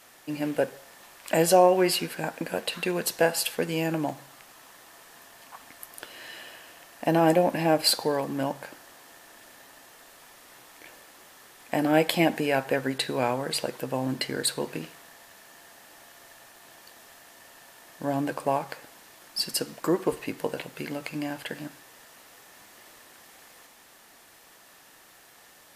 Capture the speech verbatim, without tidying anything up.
him, but as always, you've got to do what's best for the animal. And I don't have squirrel milk. And I can't be up every two hours like the volunteers will be. Around the clock. So it's a group of people that'll be looking after him.